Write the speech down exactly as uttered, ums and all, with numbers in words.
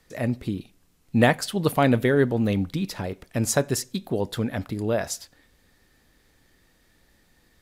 N P. Next, we'll define a variable named dtype and set this equal to an empty list.